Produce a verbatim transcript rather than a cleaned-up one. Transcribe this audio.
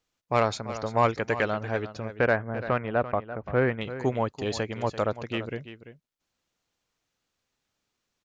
Varasemalt on valge tegelane hävitanud peremehe Toni läpaka, fööni, kummuti ja isegi mootorrattakiivri.